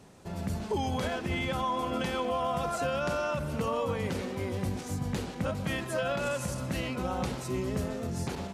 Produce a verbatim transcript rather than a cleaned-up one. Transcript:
Where the only water flowing is the bitter sting of tears.